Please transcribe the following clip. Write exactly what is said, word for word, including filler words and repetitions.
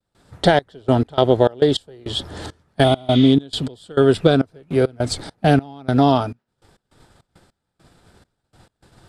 taxes on top of our lease fees, uh, municipal service benefit units, and on and on.